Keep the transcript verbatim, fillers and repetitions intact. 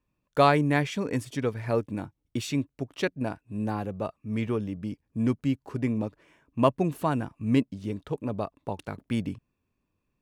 ꯀꯥꯏ national institute of ꯍꯦꯜꯊꯅ ꯏꯁꯤꯡ ꯄꯨꯛꯆꯠꯅ ꯅꯥꯔꯕ ꯃꯤꯔꯣꯜꯂꯤꯕꯤ ꯅꯨꯄꯤ ꯈꯨꯗꯤꯡꯃꯛ ꯃꯄꯨꯡ ꯐꯥꯅ ꯃꯤꯠ ꯌꯦꯡꯊꯣꯛꯅꯕ ꯄꯥꯎꯇꯥꯛ ꯄꯤꯔꯤ꯫